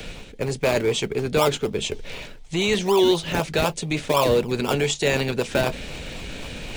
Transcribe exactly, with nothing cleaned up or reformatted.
and his bad bishop is a dog square bishop. These rules have got to be followed with an understanding of the fact